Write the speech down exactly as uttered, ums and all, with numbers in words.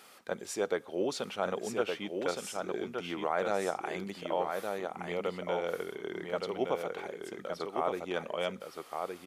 dann ist ja der große entscheidende Unterschied, ja dass entscheidende Unterschied, die Rider ja eigentlich auch ja mehr oder minder ganz Europa verteilt sind. Also gerade hier in eurem, also gerade hier